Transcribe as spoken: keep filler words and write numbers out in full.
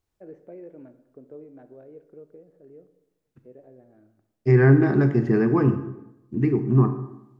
de Spider-Man, con Tobey Maguire creo que salió. Era la... Era la, la que hacía de Gwen. Digo, no.